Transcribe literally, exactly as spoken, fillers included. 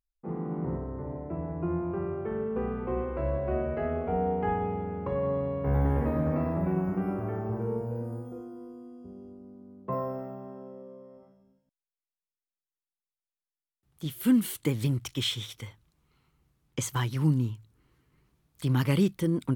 Die fünfte Windgeschichte. Es war Juni. Die Margeriten und